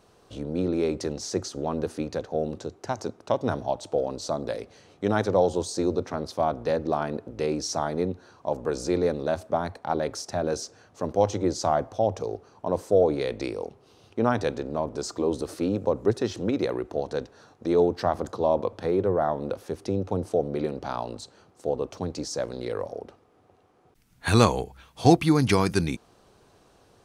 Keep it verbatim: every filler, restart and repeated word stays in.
humiliating six one defeat at home to Tottenham Hotspur on Sunday. United also sealed the transfer deadline day signing of Brazilian left-back Alex Telles from Portuguese side Porto on a four-year deal. United did not disclose the fee, but British media reported the Old Trafford club paid around fifteen point four million pounds for the twenty-seven-year-old. Hello, hope you enjoyed the news.